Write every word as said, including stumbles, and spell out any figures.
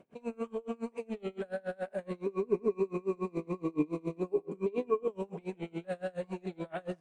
إلا أن يؤمنوا بالله العزيز